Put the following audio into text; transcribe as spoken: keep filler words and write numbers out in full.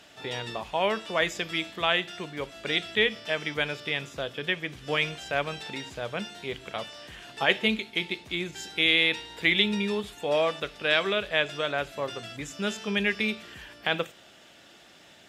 And Lahore, twice a week flight to be operated every Wednesday and Saturday with Boeing seven thirty-seven aircraft. I think it is a thrilling news for the traveler as well as for the business community, and the